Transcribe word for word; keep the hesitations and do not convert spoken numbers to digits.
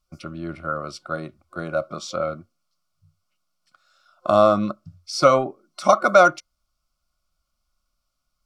interviewed her. It was great, great episode. Um, so talk about